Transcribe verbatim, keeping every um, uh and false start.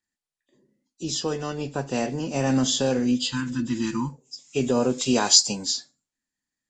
I suoi nonni paterni erano Sir Richard Devereux e Dorothy Hastings.